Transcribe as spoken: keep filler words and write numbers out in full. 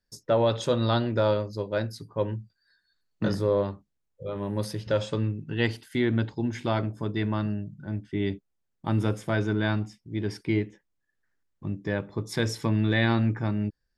es dauert schon lang, da so reinzukommen. Hm. Also äh, man muss sich da schon recht viel mit rumschlagen, vor dem man irgendwie ansatzweise lernt, wie das geht. Und der Prozess vom Lernen kann